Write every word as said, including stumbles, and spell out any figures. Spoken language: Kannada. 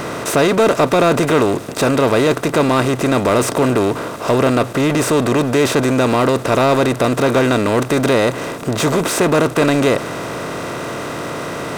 ಸೈಬರ್ ಅಪರಾಧಿಗಳು ಜನರ ವೈಯಕ್ತಿಕ ಮಾಹಿತಿನ ಬಳಸ್ಕೊಂಡು ಅವರನ್ನು ಪೀಡಿಸೋ ದುರುದ್ದೇಶದಿಂದ ಮಾಡೋ ತರಾವರಿ ತಂತ್ರಗಳನ್ನ ನೋಡ್ತಿದ್ರೆ ಜುಗುಪ್ಸೆ ಬರುತ್ತೆ ನನಗೆ.